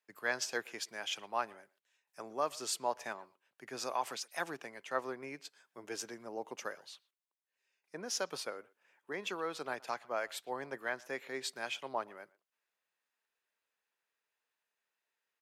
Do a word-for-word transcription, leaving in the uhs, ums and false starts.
the Grand Staircase National Monument, and loves this small town because it offers everything a traveler needs when visiting the local trails. In this episode, Ranger Rose and I talk about exploring the Grand Staircase National Monument,